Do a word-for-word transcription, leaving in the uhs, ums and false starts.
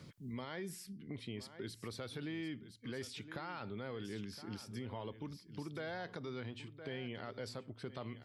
Mas, enfim, esse, esse processo ele, ele é esticado, né? Ele, ele, ele se desenrola por, por décadas, a gente tem a, essa, o que você está